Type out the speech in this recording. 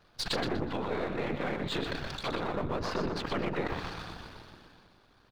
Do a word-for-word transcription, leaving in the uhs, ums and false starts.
ஸ்டாண்டுக்கு போக லேட் ஆகிடுச்சு. அதனால் பஸ்ஸை மிஸ் பண்ணிட்டேன்.